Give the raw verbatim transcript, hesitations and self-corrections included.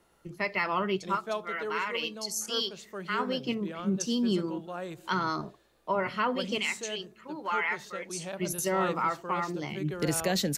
In fact, I've already talked to her about it to see how we can continue uh, or how we can actually improve our efforts to preserve our farmland. The discussions